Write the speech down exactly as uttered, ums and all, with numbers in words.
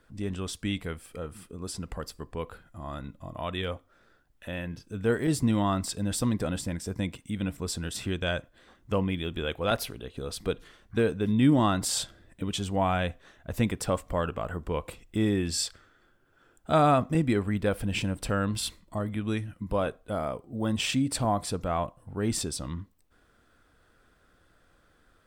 D'Angelo speak. I've I've listened to parts of her book on on audio, and there is nuance and there's something to understand, because I think even if listeners hear that, they'll immediately be like, well, that's ridiculous. But the the nuance, which is why I think a tough part about her book is uh, maybe a redefinition of terms, arguably. But uh, when she talks about racism,